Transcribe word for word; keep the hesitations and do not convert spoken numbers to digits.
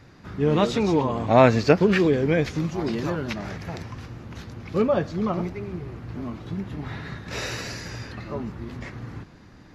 여자친구가 아 진짜? 돈 주고 예매 돈 주고 예매를 해놔. 얼마였지? 이만 원? 돈 좀 아까운